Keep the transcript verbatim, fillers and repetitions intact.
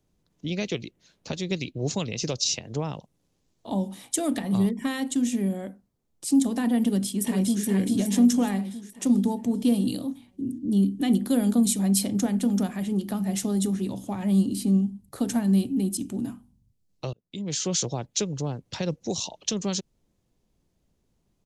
应该就联，它就跟联无缝联系到前传了。哦，就是感觉它就是星球大战这个题材，就是衍生出来这么多部电影。你那你个人更喜欢前传、正传，还是你刚才说的就是有华人影星客串的那那几部呢？呃，因为说实话，正传拍的不好，正传是